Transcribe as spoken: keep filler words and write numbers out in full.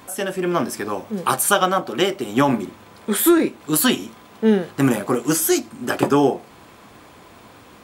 製のフィルムなんですけど、うん、厚さがなんと れいてんよんミリ。薄い薄い、うん、でもねこれ薄いんだけど